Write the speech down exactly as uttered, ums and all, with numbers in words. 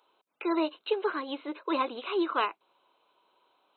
各位，真不好意思，我要离开一会儿。